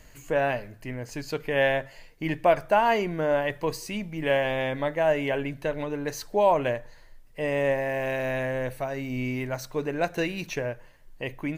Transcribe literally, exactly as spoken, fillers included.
differenti, nel senso che il part-time è possibile magari all'interno delle scuole, e fai la scodellatrice e quindi